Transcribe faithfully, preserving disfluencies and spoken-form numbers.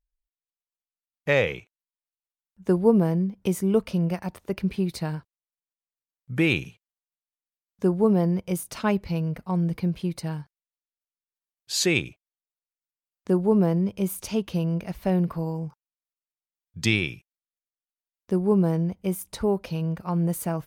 A. The woman is looking at the computer. B. The woman is typing on the computer. C. The woman is taking a phone call. D. The woman is talking on the cell